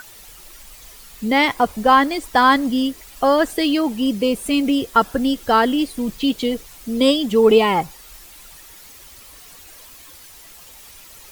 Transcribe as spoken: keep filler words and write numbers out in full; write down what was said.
नै अफगानिस्तान गी असहयोगी देसें दी अपनी काली सूची च नेईं जोड़ेआ ऐ।